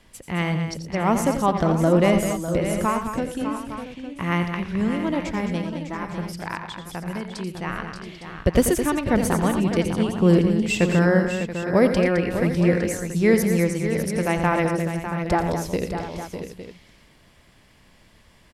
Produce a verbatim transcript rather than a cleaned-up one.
And they're also called the Lotus Biscoff cookies. And I really want to try making that from scratch. So I'm going to do that. But this is coming from someone who didn't eat gluten, sugar, or dairy for years, years and years and years, because I thought it was devil's food.